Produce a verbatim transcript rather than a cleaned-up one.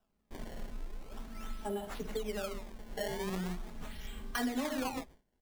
I left the freedom. Um, and then all the other